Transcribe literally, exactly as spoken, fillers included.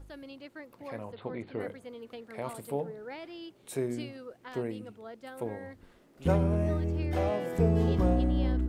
So many different courts. Kind of the courts can represent anything from college and career ready two, to uh, three, being a blood donor, four. military, any, any of